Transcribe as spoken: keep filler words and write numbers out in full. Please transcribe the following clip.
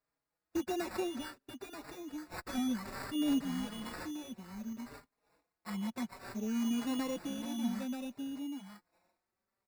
いけませんよ、いけませんよ。そこには使命があります、使命があります。あなたがそれを望まれているのは、望まれているのは